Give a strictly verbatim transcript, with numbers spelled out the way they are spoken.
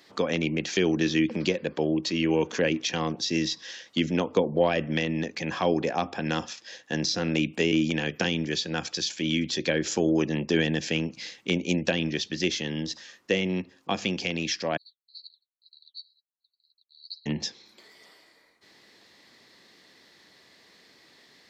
got any midfielders who can get the ball to you or create chances. You've not got wide men that can hold it up enough and suddenly be, you know, dangerous enough just for you to go forward and do anything in, in dangerous positions. Then I think any strike.